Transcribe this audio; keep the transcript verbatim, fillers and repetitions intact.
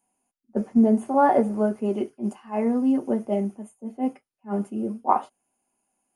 The peninsula is located entirely within Pacific County, Washington.